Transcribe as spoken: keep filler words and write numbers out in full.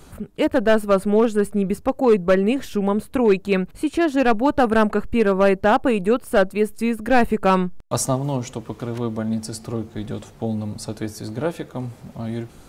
Это даст возможность не беспокоить больных шумом стройки. Сейчас же работа в рамках первого этапа идет в соответствии с графиком. Основное, что по краевой больнице стройка идет в полном соответствии с графиком. Юрий